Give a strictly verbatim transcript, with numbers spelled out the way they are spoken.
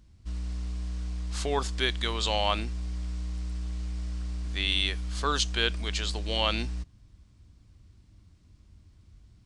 fourth bit goes on. The first bit, which is the one,